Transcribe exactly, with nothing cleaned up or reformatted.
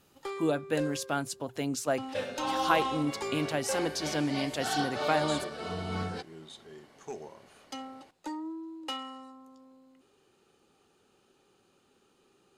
who have been responsible, things like heightened anti-Semitism and anti-Semitic violence. Is a pull-off.